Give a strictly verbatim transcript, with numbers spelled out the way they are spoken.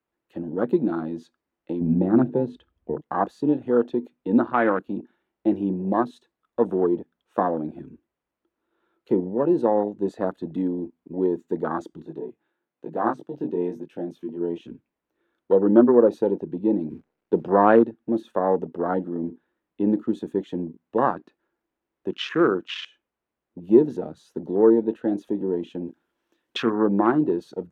can recognize a manifest or obstinate heretic in the hierarchy, and he must avoid following him. Okay, what does all this have to do with the gospel today? The gospel today is the transfiguration. Well, remember what I said at the beginning. The bride must follow the bridegroom in the crucifixion, but the church gives us the glory of the transfiguration to remind us of